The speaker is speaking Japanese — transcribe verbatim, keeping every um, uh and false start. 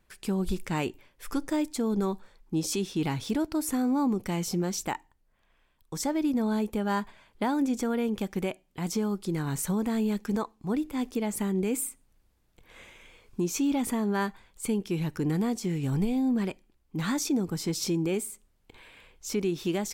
区協議会副会長の西平博人さんをお迎えしました。おしゃべりのお相手はラウンジ常連客でラジオ沖縄相談役の森田明さんです。西平さんはせんきゅうひゃくななじゅうよねん生まれ、那覇市のご出身です。首里東